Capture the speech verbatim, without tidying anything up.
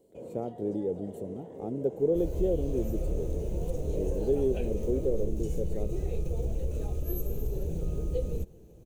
shot ready அப்படின்னு சொன்னால் அந்த குரலுக்கே அவர் வந்து எழுந்திரிச்சு உதவி இயக்குனர் போயிட்டு அவர் வந்து சார் ஷார்ட்